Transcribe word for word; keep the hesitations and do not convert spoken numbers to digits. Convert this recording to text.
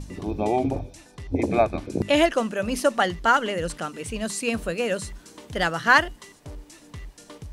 rudabomba y plátano. Es el compromiso palpable de los campesinos cienfuegueros, trabajar